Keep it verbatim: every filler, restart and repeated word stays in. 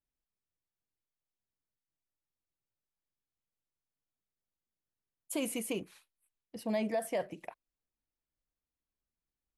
Sí, sí, sí, es una isla asiática.